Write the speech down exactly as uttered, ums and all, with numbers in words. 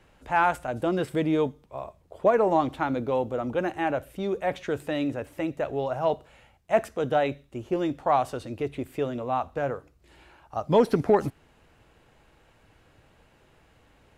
Past, I've done this video uh, quite a long time ago, but I'm going to add a few extra things I think that will help expedite the healing process and get you feeling a lot better. Uh, most important